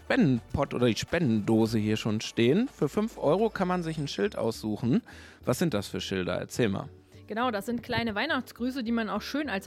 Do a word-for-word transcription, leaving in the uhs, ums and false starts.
Spendenpot oder die Spendendose hier schon stehen. Für fünf Euro kann man sich ein Schild aussuchen. Was sind das für Schilder? Erzähl mal. Genau, das sind kleine Weihnachtsgrüße, die man auch schön als